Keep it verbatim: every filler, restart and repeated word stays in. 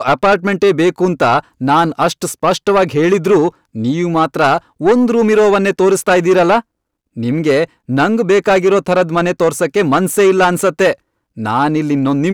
ಅಪಾರ್ಟ್ಮೆಂಟೇ ಬೇಕೂಂತ ನಾನ್ ಅಷ್ಟ್ ಸ್ಪಷ್ಟವಾಗ್ ಹೇಳಿದ್ರೂ ನೀವ್ ಮಾತ್ರ ಒಂದ್ ರೂಮ್ ಇರೋವನ್ನೇ ತೋರಿಸ್ತಾ ಇದೀರಲ! ನಿಮ್ಗೆ ನಂಗ್ ಬೇಕಾಗಿರೋ ಥರದ್ ಮನೆ ತೋರ್ಸಕ್ಕೆ ಮನ್ಸೇ ಇಲ್ಲ ಅನ್ಸತ್ತೆ. ನಾನಿಲ್ಲ್ ಇನ್ನೊಂದ್ ನಿಮ್